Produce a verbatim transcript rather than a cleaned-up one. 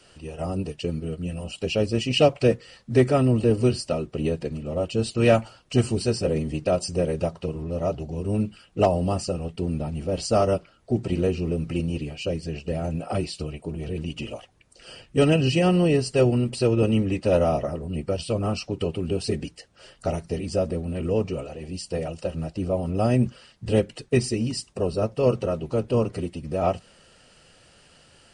Era în decembrie o mie nouă sute șaizeci și șapte decanul de vârstă al prietenilor acestuia, ce fuseseră invitați de redactorul Radu Gorun la o masă rotundă aniversară cu prilejul împlinirii a șaizeci de ani a istoricului religiilor. Ionel Gianu este un pseudonim literar al unui personaj cu totul deosebit, caracterizat de un elogiu al revistei Alternativa Online, drept eseist, prozator, traducător, critic de art.